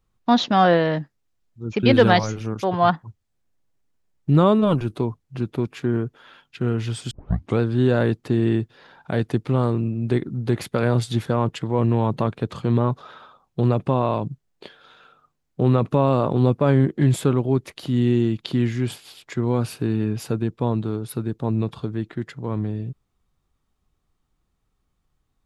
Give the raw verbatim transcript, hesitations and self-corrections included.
Franchement, euh, De c'est bien plaisir, dommage ouais, je, je pour te moi. comprends. Non, non, du tout, du tout. Tu, tu- je suis sûr que la vie a été, a été plein d'e- d'expériences différentes. Tu vois, nous, en tant qu'êtres humains, on n'a pas, on n'a pas, on n'a pas une, une seule route qui est, qui est juste. Tu vois, c'est, ça dépend de, ça dépend de notre vécu. Tu vois, mais